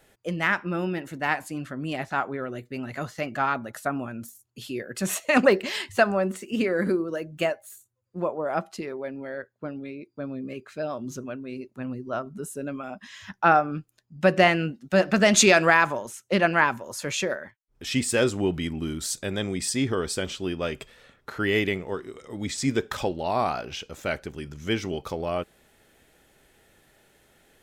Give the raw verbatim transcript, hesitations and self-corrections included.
in that moment for that scene for me, I thought we were like being like, oh, thank God, like someone's here to say, like someone's here who like gets what we're up to when we're when we when we make films and when we when we love the cinema. Um, but then but but then she unravels. It unravels for sure. She says we'll be loose, and then we see her essentially like creating, or, or we see the collage effectively, the visual collage.